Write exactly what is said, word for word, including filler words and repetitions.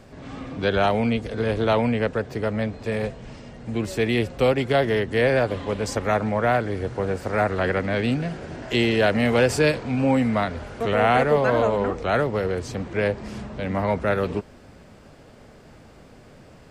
De la única, es la única prácticamente dulcería histórica que queda después de cerrar Morales y después de cerrar la Granadina. Y a mí me parece muy mal. Claro, ¿no? Claro, pues siempre venimos a comprar los dulces.